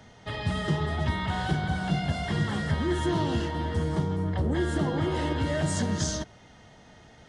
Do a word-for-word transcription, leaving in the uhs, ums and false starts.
With our, with our essence.